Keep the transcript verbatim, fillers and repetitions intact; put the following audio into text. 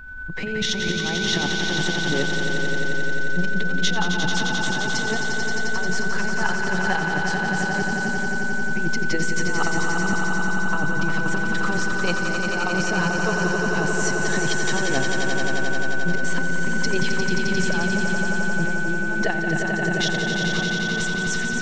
Europäische Gemeinschaft versendet. Mit deutscher Amazon-Seite, also keine andere Amazon-Seiten, bietet es zwar auch an, aber die Versandkosten in Länder außerhalb Europas sind recht teuer. Deshalb biete ich Folgendes an, wenn jemand eine Seite bestellt.